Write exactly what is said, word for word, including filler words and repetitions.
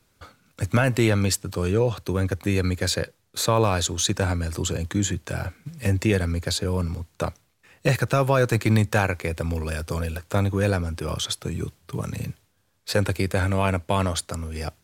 että mä en tiedä, mistä tuo johtuu, enkä tiedä, mikä se salaisuus, sitähän meiltä usein kysytään. En tiedä, mikä se on, mutta ehkä tämä on vaan jotenkin niin tärkeää mulle ja Tonille. Tämä on niin kuin elämäntyöosaston juttua, niin sen takia tähän on aina panostanut ja